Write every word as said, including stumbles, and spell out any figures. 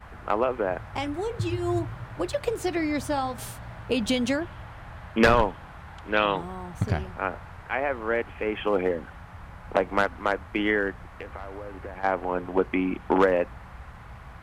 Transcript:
I love that. And would you would you consider yourself a ginger? No, no. Oh, okay. Uh, I have red facial hair. Like my my beard, if I was to have one, would be red.